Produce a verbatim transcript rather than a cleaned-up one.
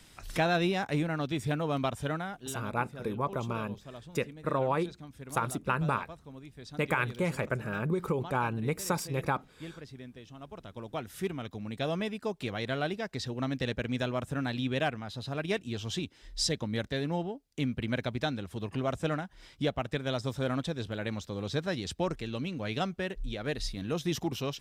Cada día hay una noticia nueva en Barcelona สหรัฐหรือว่าประมาณเจ็ดร้อยสามสิบล้านบาทในการแก้ไขปัญหาด้วยโครงการ Nexus นะครับcon lo cual firma el comunicado médico que va a ir a la Liga que seguramente le permita al Barcelona liberar masa salarial y eso sí, se convierte de nuevo en primer capitán del F C Barcelona y a partir de las doce de la noche desvelaremos todos los detalles porque el domingo hay Gamper y a ver si en los discursos